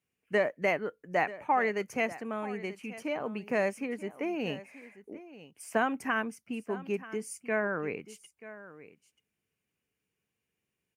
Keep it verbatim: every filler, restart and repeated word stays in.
the that that part of the testimony that you tell, because here's the thing, sometimes people get discouraged.